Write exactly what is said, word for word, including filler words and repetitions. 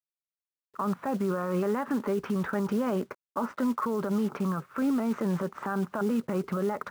On February eleventh eighteen twenty-eight, Austin called a meeting of Freemasons at San Felipe to elect